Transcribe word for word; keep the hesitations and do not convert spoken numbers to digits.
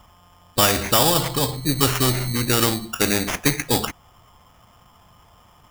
Bei Sauerstoffüberschuss wiederum können Stickoxide